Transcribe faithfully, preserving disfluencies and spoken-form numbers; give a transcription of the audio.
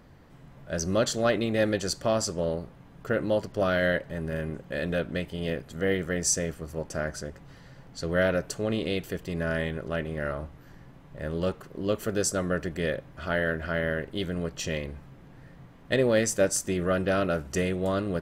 as much lightning damage as possible, crit multiplier, and then end up making it very, very safe with Voltaxic. So we're at a twenty-eight fifty-nine lightning arrow, and look look for this number to get higher and higher even with chain. Anyways, that's the rundown of day one with